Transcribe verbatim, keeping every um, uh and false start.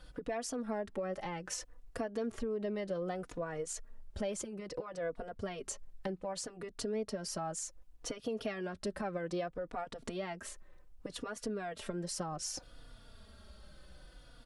Prepare some hard-boiled eggs. Cut them through the middle lengthwise. Place in good order upon a plate, and pour some good tomato sauce, taking care not to cover the upper part of the eggs, which must emerge from the sauce.